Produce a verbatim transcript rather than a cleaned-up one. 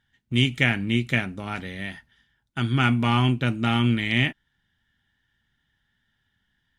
နီးကပ်နီးကပ်သွားတယ်အမှတ်ပေါင်းတစ်သောင်းနဲ့